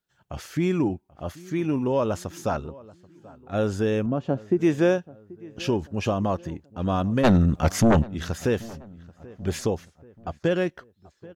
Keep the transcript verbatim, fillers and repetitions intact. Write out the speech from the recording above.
אפילו, אפילו לא על הספסל. אז מה שעשיתי זה, שוב, כמו שאמרתי, המאמן עצמו ייחשף בסוף הפרק,